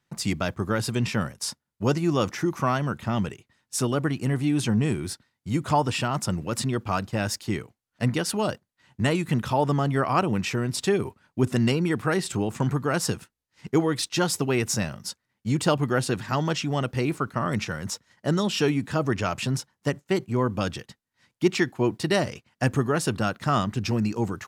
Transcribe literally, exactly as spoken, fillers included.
Brought to you by Progressive Insurance. Whether you love true crime or comedy, celebrity interviews or news, you call the shots on what's in your podcast queue. And guess what? Now you can call them on your auto insurance too with the Name Your Price tool from Progressive. It works just the way it sounds. You tell Progressive how much you want to pay for car insurance, and they'll show you coverage options that fit your budget. Get your quote today at progressive dot com to join the over